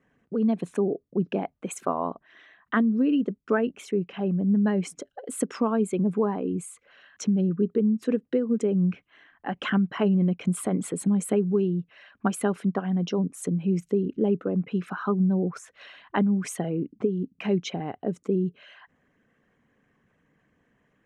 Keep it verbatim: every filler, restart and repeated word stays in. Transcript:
We never thought we'd get this far. And really the breakthrough came in the most surprising of ways to me. We'd been sort of building a campaign and a consensus, and I say we, myself and Diana Johnson, who's the Labour M P for Hull North and also the co-chair of the